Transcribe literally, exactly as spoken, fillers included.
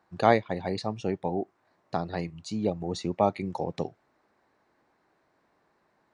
街係喺深水埗，但係唔知有無小巴經嗰度